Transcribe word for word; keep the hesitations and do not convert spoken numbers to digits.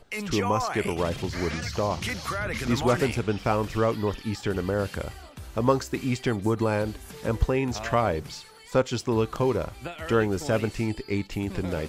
Enjoy. To a musket or rifle's wooden stock. These weapons have been found throughout northeastern America, amongst the eastern woodland and plains tribes, such as the Lakota, during the seventeenth, eighteenth, and nineteenth